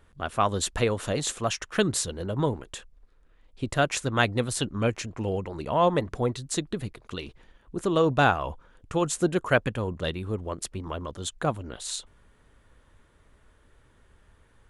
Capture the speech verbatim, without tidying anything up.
My father's pale face flushed crimson in a moment. He touched the magnificent merchant lord on the arm and pointed significantly, with a low bow, towards the decrepit old lady who had once been my mother's governess.